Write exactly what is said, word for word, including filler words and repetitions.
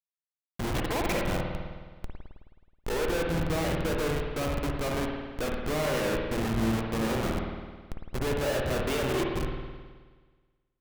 Okay. Oder die Seite des Staates sammelt das Freier von den Jungen. Oder etwa der nicht.